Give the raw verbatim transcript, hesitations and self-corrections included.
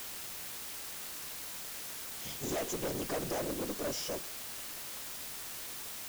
Я тебя никогда не буду прощать.